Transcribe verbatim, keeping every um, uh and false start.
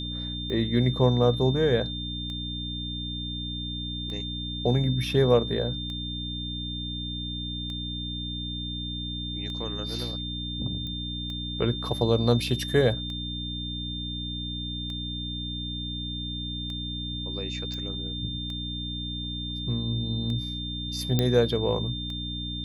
e, unicornlarda oluyor ya. Ne? Onun gibi bir şey vardı ya. Unicornlarda ne var? Böyle kafalarından bir şey çıkıyor ya. Vallahi hiç hatırlamıyorum. Hmm, ismi neydi acaba onun?